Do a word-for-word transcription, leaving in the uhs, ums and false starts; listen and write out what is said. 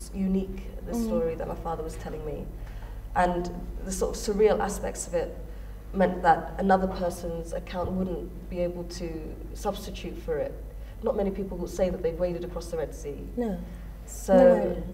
unique, the mm. story that my father was telling me. And the sort of surreal aspects of it meant that another person's account wouldn't be able to substitute for it. Not many people will say that they've waded across the Red Sea. No. So. No, no.